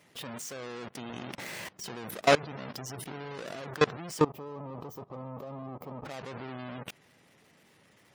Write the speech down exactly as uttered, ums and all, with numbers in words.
And so the sort of argument is if you're a good researcher in your discipline, then you can probably